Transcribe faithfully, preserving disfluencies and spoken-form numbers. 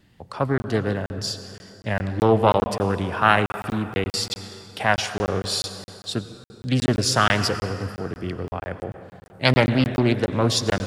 will cover dividends and low volatility, high fee-based cash flows. So these are the signs that we're looking for to be reliable. And then we believe that most of them